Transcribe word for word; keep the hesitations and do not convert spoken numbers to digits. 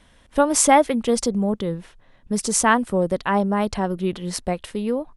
from a self-interested motive, Mister Sanford, that I might have a greater respect for you.